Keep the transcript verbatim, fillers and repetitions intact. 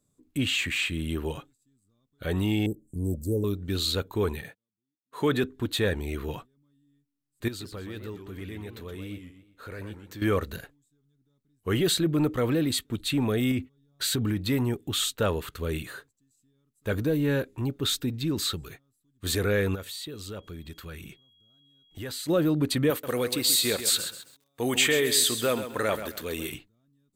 ищущие Его. Они не делают беззакония, ходят путями Его. Ты заповедал повеления Твои хранить твердо. О, если бы направлялись пути мои к соблюдению уставов Твоих, тогда я не постыдился бы, взирая на все заповеди Твои. Я славил бы Тебя в правоте сердца, поучаясь судам правды Твоей.